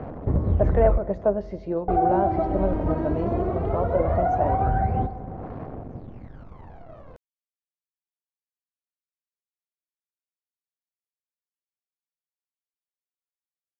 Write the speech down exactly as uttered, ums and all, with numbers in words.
Es creu que aquesta decisió violà el sistema de comandament i control de defensa aèria.